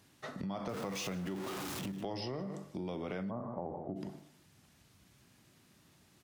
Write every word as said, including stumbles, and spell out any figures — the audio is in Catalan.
Mata per Sant Lluc qui posa la verema al cup.